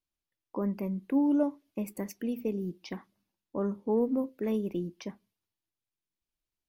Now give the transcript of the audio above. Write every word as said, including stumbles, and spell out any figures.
Kontentulo estas pli feliĉa, ol homo plej riĉa.